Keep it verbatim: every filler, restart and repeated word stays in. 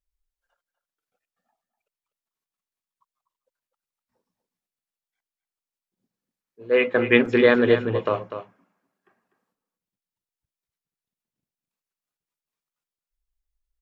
اللي كان بينزل يعمل ايه في المطار؟